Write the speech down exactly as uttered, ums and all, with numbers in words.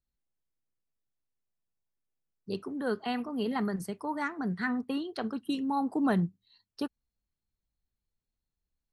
Vậy cũng được em, có nghĩa là mình sẽ cố gắng mình thăng tiến trong cái chuyên môn của mình. Chứ